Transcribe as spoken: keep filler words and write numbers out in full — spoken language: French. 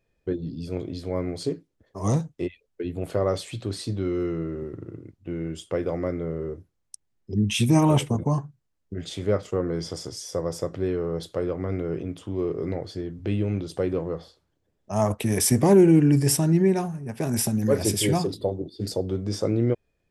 bah, ils ont, ils ont annoncé. Ouais. Et euh, ils vont faire la suite aussi de, de Spider-Man euh, Le multivers, là, je sais pas quoi. Multivers, tu vois, mais ça, ça, ça va s'appeler euh, Spider-Man euh, Into... euh, non, c'est Beyond the Spider-Verse. Ah, ok. C'est pas le, le dessin animé, là? Il y a fait un dessin animé, Ouais, là. c'est C'est c'est- c'est celui-là? le sort de, c'est le sort de dessin animé.